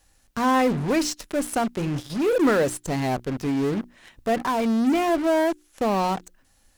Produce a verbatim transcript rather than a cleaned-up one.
I wished for something humorous to happen to you, but I never thought